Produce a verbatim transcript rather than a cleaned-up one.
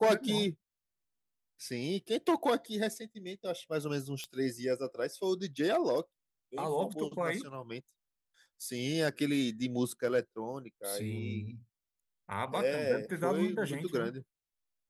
tocou aqui... Sim, quem tocou aqui recentemente, acho mais ou menos uns três dias atrás, foi o D J Alok. Alok tocou aí? Nacionalmente. Sim, aquele de música eletrônica. Sim. E... Ah, bacana. É, deve ter dado muita gente. Muito grande. Né?